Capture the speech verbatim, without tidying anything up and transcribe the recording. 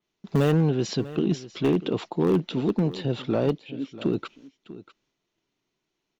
Men with a breastplate of gold wouldn't have light to